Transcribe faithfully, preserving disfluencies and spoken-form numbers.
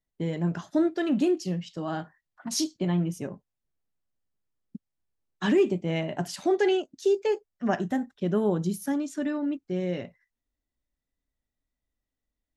で、なんか本当に現地の人は走ってないんですよ。歩いてて、私本当に聞いてはいたけど、実際にそれを見て、